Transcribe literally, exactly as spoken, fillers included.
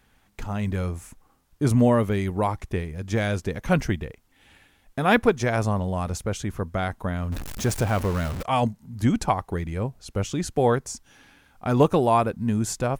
kind of is more of a rock day, a jazz day, a country day. And I put jazz on a lot, especially for background, just to have around. I'll do talk radio, especially sports. I look a lot at news stuff,